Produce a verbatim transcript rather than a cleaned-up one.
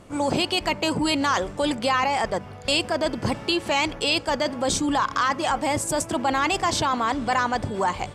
लोहे के कटे हुए नाल कुल ग्यारह अदद, एक अदद भट्टी फैन, एक अदद बशूला आदि अवैध शस्त्र बनाने का सामान बरामद हुआ है।